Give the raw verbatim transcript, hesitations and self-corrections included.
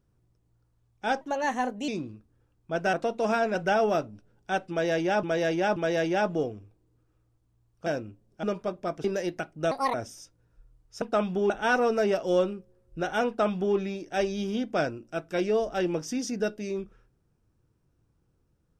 At mga harding, madatotohan na dawag at mayayab, mayayab, mayayabong. Kan, anong pagpapasin na itakdang oras? Sa tambuli araw na yaon na ang tambuli ay hihipan at kayo ay magsisidating